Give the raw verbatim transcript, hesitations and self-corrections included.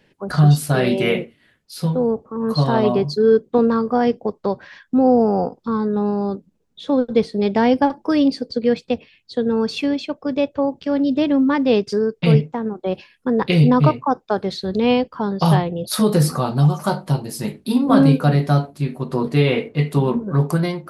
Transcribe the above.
関私、西で。そっそう、関西でか。ずっと長いこと、もう、あの、そうですね、大学院卒業して、その就職で東京に出るまでずっといえ、たので、まあ、な、え、え、長かったですね、関あ、西に住そうですか。んだのは。長かったんですね。院まで行かうん、れたっていうことで、えっと、うん。ろくねん